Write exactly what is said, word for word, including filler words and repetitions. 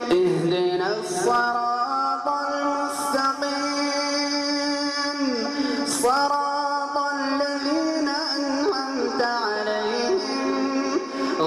اهدنا الصراط المستقيم صراط